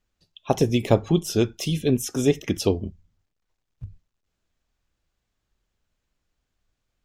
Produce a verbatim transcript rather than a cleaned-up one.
Hatte die Kapuze tief ins Gesicht gezogen.